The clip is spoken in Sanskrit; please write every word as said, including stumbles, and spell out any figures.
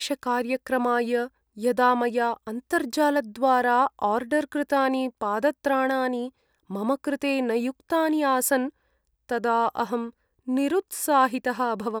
प्रत्यक्षकार्यक्रमाय यदा मया अन्तर्जालद्वारा आर्डर् कृतानि पादत्राणानि मम कृते न युक्तानि आसन् तदा अहं निरुत्साहितः अभवम्।